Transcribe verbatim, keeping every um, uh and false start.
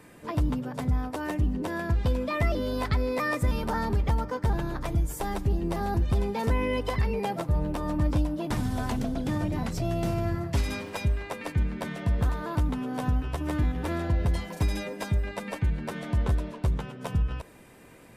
Ai ba labarin na inda rai Allah zai ba mu ɗaukaka a lissafin na inda mun rike annabi bango mu jingina na dace.